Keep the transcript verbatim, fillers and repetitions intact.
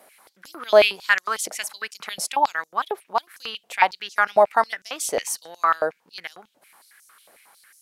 we really had a really successful week in Turnstone, or what if what if we tried to be here on a more permanent basis, or, you know,